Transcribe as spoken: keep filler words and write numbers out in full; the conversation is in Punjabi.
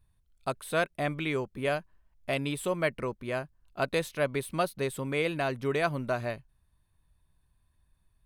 ਅਕਸਰ ਐਂਬਲੀਓਪੀਆ, ਐਨੀਸੋਮੈਟ੍ਰੋਪੀਆ ਅਤੇ ਸਟ੍ਰੈਬਿਸਮਸ ਦੇ ਸੁਮੇਲ ਨਾਲ ਜੁੜਿਆ ਹੁੰਦਾ ਹੈ।